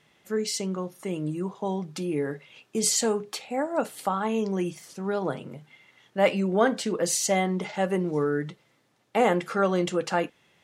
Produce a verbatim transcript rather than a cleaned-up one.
every single thing you hold dear is so terrifyingly thrilling that you want to ascend heavenward and curl into a tight